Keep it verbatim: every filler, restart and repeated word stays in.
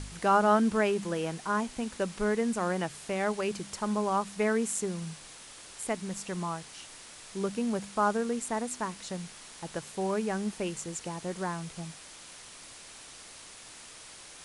got on bravely, and I think the Burdens are in a fair way to tumble off very soon," said Mister March, looking with fatherly satisfaction at the four young faces gathered round him.